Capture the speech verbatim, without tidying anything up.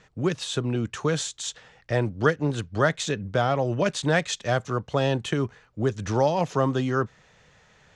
with some new twists. And Britain's Brexit battle. What's next after a plan to withdraw from the Europe?